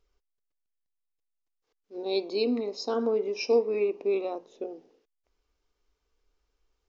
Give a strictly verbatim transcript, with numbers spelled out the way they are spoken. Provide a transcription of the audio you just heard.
найди мне самую дешевую эпиляцию